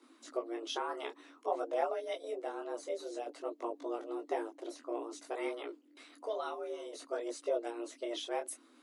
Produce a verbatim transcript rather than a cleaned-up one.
vjenčanja. Ovo delo je i danas izuzetno popularno teatarsko ostvarenje. Kulau je iskoristio danske i švedske